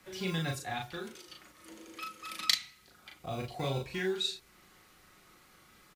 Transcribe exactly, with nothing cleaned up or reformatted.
fifteen minutes after, uh, the coil appears.